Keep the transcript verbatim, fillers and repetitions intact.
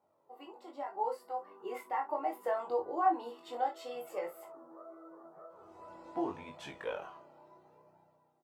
vinte de agosto está começando o Amirte Notícias. Política.